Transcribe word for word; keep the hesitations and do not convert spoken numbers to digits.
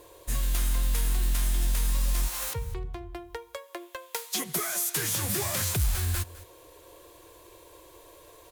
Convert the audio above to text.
Your best is your worst.